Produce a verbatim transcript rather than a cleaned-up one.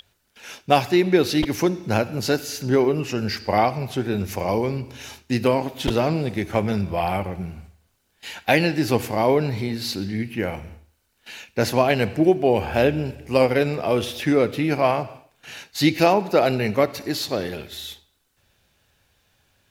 Nachdem wir sie gefunden hatten, setzten wir uns und sprachen zu den Frauen, die dort zusammengekommen waren. Eine dieser Frauen hieß Lydia. Das war eine Purpurhändlerin aus Thyatira. Sie glaubte an den Gott Israels.